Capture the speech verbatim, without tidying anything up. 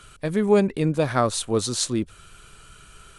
Everyone in the house was asleep.